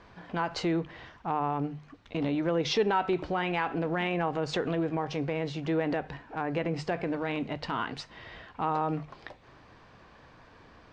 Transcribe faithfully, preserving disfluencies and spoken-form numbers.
not to, um, you know, you really should not be playing out in the rain, although certainly with marching bands you do end up uh, getting stuck in the rain at times. Um,